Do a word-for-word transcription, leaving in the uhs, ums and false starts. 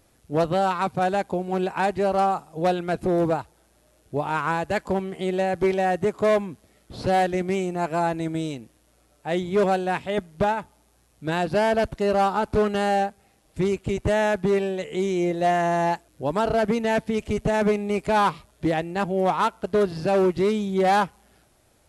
وضاعف لكم الأجر والمثوبة وأعادكم إلى بلادكم سالمين غانمين. أيها الأحبة، ما زالت قراءتنا في كتاب الإيلاء، ومر بنا في كتاب النكاح بأنه عقد الزوجية